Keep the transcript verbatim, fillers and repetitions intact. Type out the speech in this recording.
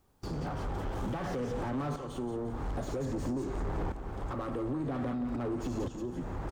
That said, I must also express dismay about the way that that narrative was woven.